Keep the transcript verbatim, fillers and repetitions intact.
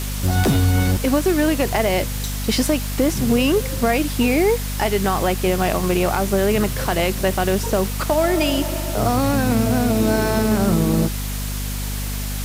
It was a really good edit. It's just like this wink right here. I did not like it in my own video. I was literally gonna cut it because I thought it was so corny. Oh.